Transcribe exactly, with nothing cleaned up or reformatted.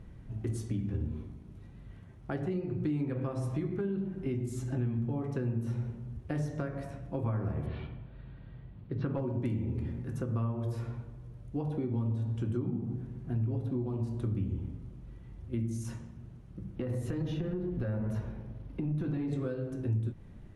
its people. I think being a past pupil, it's an important aspect of our life. It's about being, it's about what we want to do and what we want to be. It's essential that in today's world, in